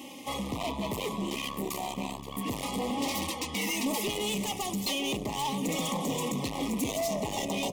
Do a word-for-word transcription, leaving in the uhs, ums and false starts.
Musirika, musirika,